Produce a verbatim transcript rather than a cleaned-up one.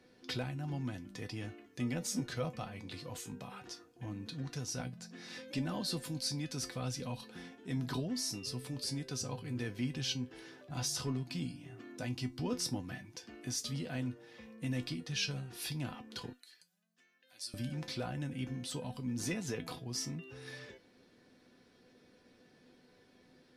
Kleiner Moment, der dir den ganzen Körper eigentlich offenbart. Und Uta sagt, genauso funktioniert das quasi auch im Großen, so funktioniert das auch in der vedischen Astrologie. Dein Geburtsmoment ist wie ein energetischer Fingerabdruck. Also wie im Kleinen, ebenso auch im sehr, sehr Großen.